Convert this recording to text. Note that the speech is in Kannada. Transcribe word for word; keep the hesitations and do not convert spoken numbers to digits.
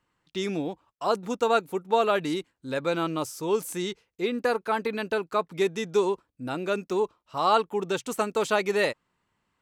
ಟೀಮು ಅದ್ಭುತವಾಗ್ ಫುಟ್ಬಾಲ್ ಆಡಿ ಲೆಬನಾನ್ನ ಸೋಲ್ಸಿ ಇಂಟರ್ಕಾಂಟಿನೆಂಟಲ್ ಕಪ್ ಗೆದ್ದಿದ್ದು ನಂಗಂತೂ ಹಾಲ್ ಕುಡ್ದಷ್ಟ್ ಸಂತೋಷ ಆಗಿದೆ.